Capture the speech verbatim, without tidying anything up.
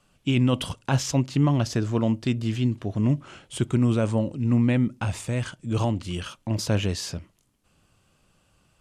et notre assentiment à cette volonté divine pour nous, ce que nous avons nous-mêmes à faire grandir en sagesse.